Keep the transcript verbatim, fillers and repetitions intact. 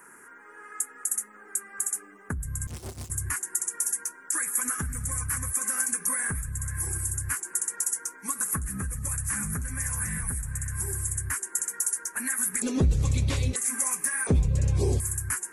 From the underworld, coming for the underground. Motherfuckers better watch out for the male hounds. I never been the motherfucking gang that you all down.